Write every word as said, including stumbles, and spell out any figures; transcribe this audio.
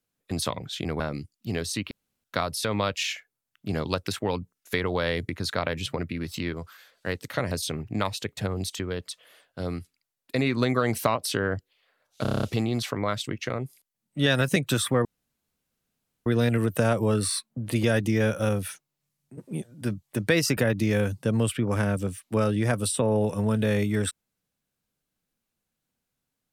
in songs. You know, um, you know, seeking God so much, you know, let this world fade away because God, I just want to be with you, right? That kind of has some Gnostic tones to it. Um, any lingering thoughts or uh, opinions from last week, John? Yeah, and I think just where we landed with that was the idea of the the basic idea that most people have of, well, you have a soul and one day you're